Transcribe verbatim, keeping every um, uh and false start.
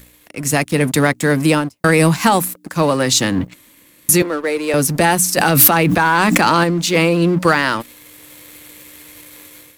executive director of the Ontario Health Coalition. Zoomer Radio's Best of Fight Back. I'm Jane Brown.